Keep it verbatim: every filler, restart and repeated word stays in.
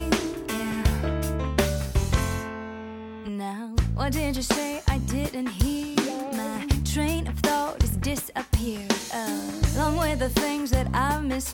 Yeah. Now, what did you say? I didn't hear. My train of thought has disappeared, uh, along with the things that I've missed.